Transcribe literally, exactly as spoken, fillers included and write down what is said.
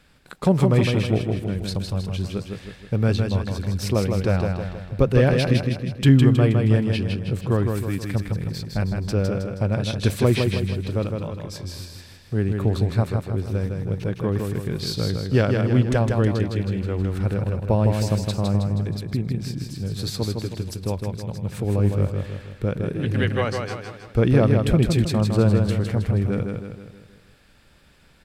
confirmation of what we've known for some time, which is that emerging markets have been slowing down, but they actually do remain the engine of growth for these companies, and uh, and actually deflation in the developed markets is really causing havoc with their with their growth figures. So yeah, I mean, we downgraded Unilever. We've had it on a buy for some time. It's been it's, it's, you know, it's a solid dividend stock. It's not going to fall over, but uh, you know, but yeah, I mean, twenty-two times earnings for a company that